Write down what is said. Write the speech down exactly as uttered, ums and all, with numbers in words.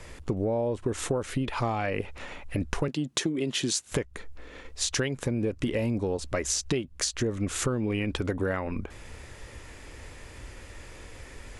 The walls were four feet high and twenty-two inches thick, strengthened at the angles by stakes driven firmly into the ground.